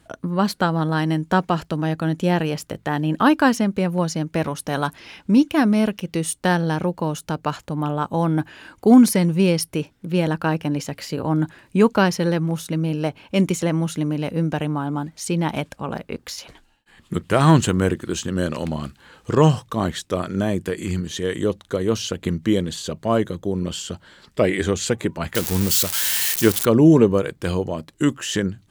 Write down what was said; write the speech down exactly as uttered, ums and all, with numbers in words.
vastaavanlainen tapahtuma, joka nyt järjestetään, niin aikaisempien vuosien perusteella, mikä merkitys tällä rukoustapahtumalla on, kun sen viesti vielä kaiken lisäksi on jokaiselle muslimille, entiselle muslimille ympäri maailman, sinä et ole yksin? No tämä on se merkitys nimenomaan. Rohkaista näitä ihmisiä, jotka jossakin pienessä paikakunnassa tai isossakin paikakunnassa, jotka luulevat, että he ovat yksin,